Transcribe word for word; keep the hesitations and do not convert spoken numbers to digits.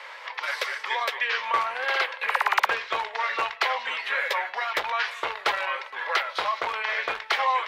Glock in my head, if a nigga run up on me, just a rap like Saran. Chopper in the trunk,